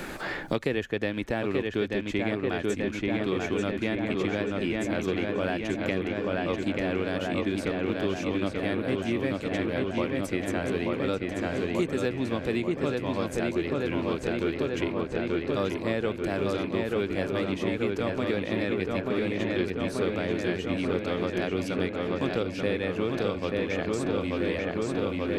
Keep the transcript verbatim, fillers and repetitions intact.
A kereskedelmi tárolók töltöttsége márciusi utolsó napján kicsivel hét százalék alá csökkent, a kitárolási időszak utolsó napján egy éve kicsivel harminchét százalék alatt, kétezer-húszban pedig hatvanhat százalék körül volt a töltöttség. Az elraktározandó földgáz mennyiségét a Magyar Energetikai és Közműszabályozási Hivatal határozza meg, mondta Scherer Zsolt, a hatóság szóvivője.